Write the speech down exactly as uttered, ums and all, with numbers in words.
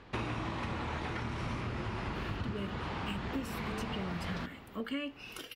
with at this particular time, okay?